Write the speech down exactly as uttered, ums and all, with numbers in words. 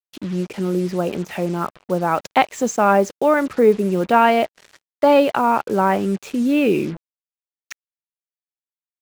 you can lose weight and tone up without exercise or improving your diet, they are lying to you.